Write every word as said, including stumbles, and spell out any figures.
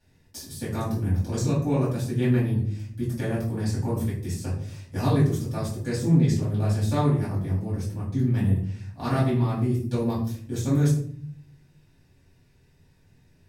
sekaantuneena toisella puolella tässä Jemenin pitkään jatkuneessa konfliktissa. Ja hallitusta taas tukee sunni-islamilaisen Saudi-Arabian muodostama kymmenen arabimaan liittouma, jossa on myös